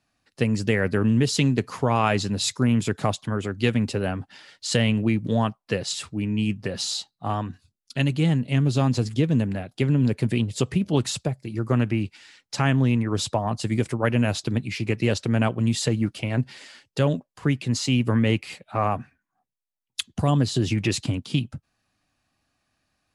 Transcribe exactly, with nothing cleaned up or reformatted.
things there. They're missing the cries and the screams their customers are giving to them, saying, we want this, we need this. Um, and again, Amazon has given them that, given them the convenience. So people expect that you're going to be timely in your response. If you have to write an estimate, you should get the estimate out when you say you can. Don't preconceive or make uh, promises you just can't keep.